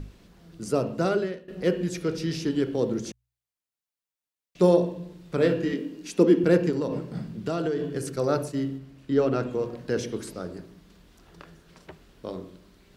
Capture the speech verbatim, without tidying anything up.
za dalje etničko čišćenje područja, što, preti, što bi pretilo daljoj eskalaciji i onako teškog stanja. Hvala.